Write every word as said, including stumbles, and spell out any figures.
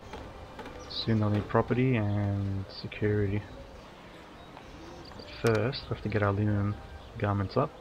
Soon they'll need property and security. First, we have to get our linen garments up.